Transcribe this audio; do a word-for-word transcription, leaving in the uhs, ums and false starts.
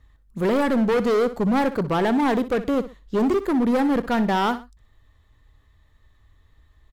விளையாடும் போது குமாருக்கு பலமா அடிபட்டு எந்திரிக்க முடியாம இருக்காண்டா.